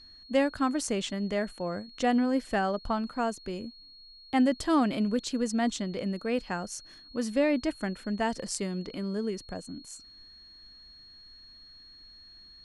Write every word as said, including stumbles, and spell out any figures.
Their conversation, therefore, generally fell upon Crosbie, and the tone in which he was mentioned in the great house was very different from that assumed in Lily's presence.